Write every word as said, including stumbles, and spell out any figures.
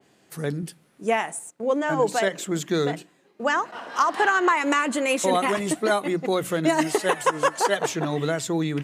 Friend? Yes. Well, no, and the but... sex was good? But, well, I'll put on my imagination hat. All right, when you split up with your boyfriend and the sex was exceptional, but that's all you would